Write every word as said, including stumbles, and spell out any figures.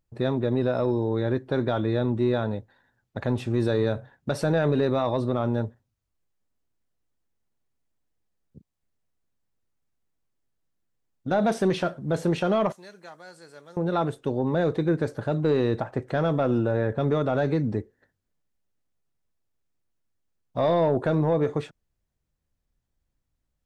ايام جميله قوي، ويا ريت ترجع الايام دي يعني. ما كانش فيه زيها، بس هنعمل ايه بقى غصب عننا. لا بس مش ه- بس مش هنعرف نرجع بقى زي زمان ونلعب استغماية وتجري تستخبى تحت الكنبه اللي كان بيقعد عليها جدك. اه، وكان هو بيخش.